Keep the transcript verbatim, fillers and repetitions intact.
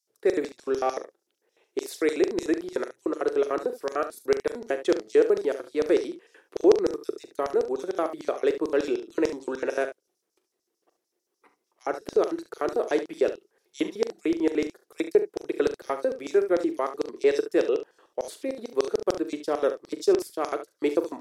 தெரிவித்துள்ளார். இஸ்ரேலின் நெருங்கிய நட்பு நாடுகளான பிரான்ஸ், பிரிட்டன் மற்றும் ஜெர்மனி ஆகியவை போர் நிறுத்தத்திற்கான உலகளாவிய அழைப்புகளில் இணைந்துள்ளன. அடுத்த ஆண்டுக்கான I P L Indian premier league cricket போட்டிகளுக்காக வீரர்களை வாங்கும் ஏதத்தில் ஆஸ்திரேலிய வேகப்பந்து வீச்சாளர் மிச்சல் ஸ்டார்க் மிகவும்